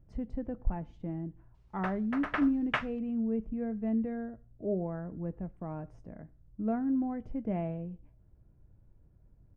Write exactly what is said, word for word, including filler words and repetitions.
to, to the question, are you communicating with your vendor or with a fraudster? Learn more today